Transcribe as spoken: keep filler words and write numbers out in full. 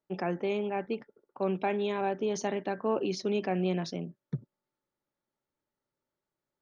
kalteengatik konpainia bati ezarritako isunik handiena zen.